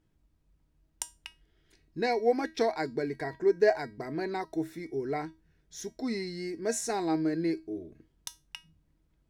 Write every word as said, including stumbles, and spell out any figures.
Ne wometsɔ agbeli kaklo de agba me na Kofi o la, sukuyiyi mesea lãme nɛ o.